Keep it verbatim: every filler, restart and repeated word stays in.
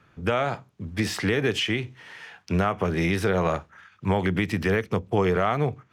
da bi sljedeći napadi Izraela mogli biti direktno po Iranu,